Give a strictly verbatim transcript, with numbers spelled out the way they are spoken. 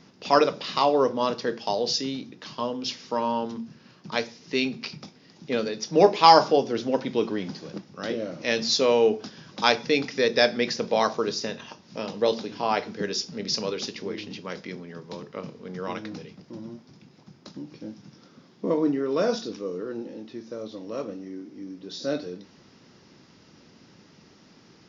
part of the power of monetary policy comes from, I think, you know, it's more powerful if there's more people agreeing to it, right? Yeah. And so I think that that makes the bar for dissent uh, relatively high compared to maybe some other situations you might be in when you're a vote, uh, when you're on a committee. Mm-hmm. Okay. Well, when you were last a voter in, in two thousand eleven, you, you dissented